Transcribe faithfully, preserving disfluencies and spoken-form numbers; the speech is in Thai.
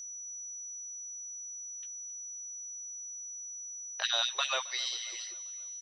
อา มาลาวี